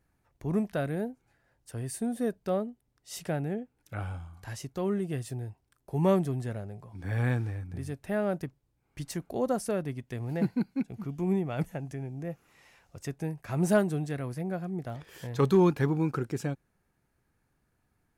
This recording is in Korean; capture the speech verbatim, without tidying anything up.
보름달은 저의 순수했던 시간을 아. 다시 떠올리게 해주는 고마운 존재라는 거. 네네네. 근데 이제 태양한테 빛을 꽂아 써야 되기 때문에 좀 그 부분이 마음에 안 드는데 어쨌든 감사한 존재라고 생각합니다. 네. 저도 대부분 그렇게 생각.